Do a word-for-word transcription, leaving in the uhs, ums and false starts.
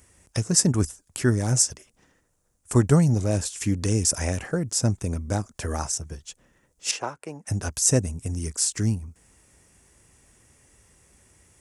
I listened with curiosity, for during the last few days I had heard something about Tarasevich, shocking and upsetting in the extreme.